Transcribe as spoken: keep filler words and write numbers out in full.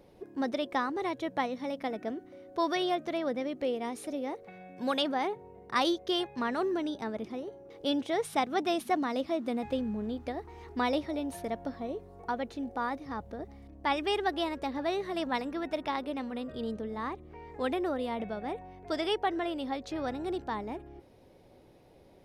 மதுரை காமராஜர் பல்கலைக்கழகம் புவியியல் துறை உதவி பேராசிரியர் முனைவர் ஐ கே மனோன்மணி அவர்கள் இன்று சர்வதேச மலைகள் தினத்தை முன்னிட்டு மலைகளின் சிறப்புகள், அவற்றின் பாதுகாப்பு, பல்வேறு வகையான தகவல்களை வழங்குவதற்காக நம்முடன் இணைந்துள்ளார். உடன் உரையாடுபவர் புதுகை பண்பலை நிகழ்ச்சி ஒருங்கிணைப்பாளர்